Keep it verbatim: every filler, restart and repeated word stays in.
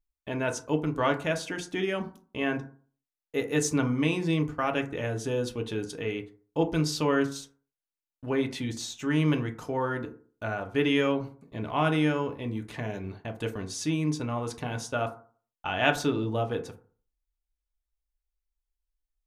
and that's Open Broadcaster Studio. And it's an amazing product as is, which is a open source way to stream and record uh, video and audio, and you can have different scenes and all this kind of stuff. I absolutely love it. It's a